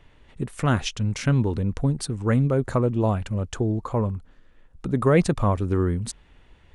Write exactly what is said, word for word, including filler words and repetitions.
It flashed and trembled in points of rainbow-coloured light on a tall column, but the greater part of the room